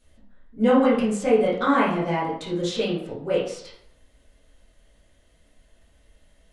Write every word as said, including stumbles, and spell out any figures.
No one can say that I have added to the shameful waste.